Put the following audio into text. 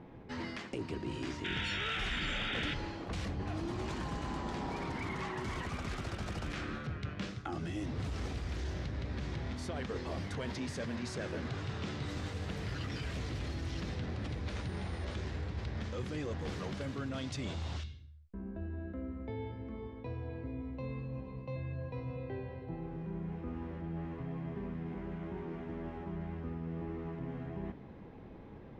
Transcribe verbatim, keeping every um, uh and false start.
Ain't gonna be easy. I'm in. Cyberpunk twenty seventy-seven. Available November nineteenth.